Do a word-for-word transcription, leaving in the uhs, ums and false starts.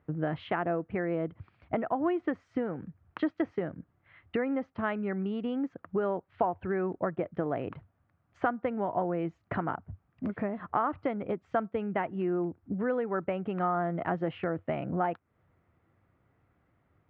the shadow period. And always assume, just assume, during this time your meetings will fall through or get delayed. Something will always come up. Okay. Often it's something that you really were banking on as a sure thing, like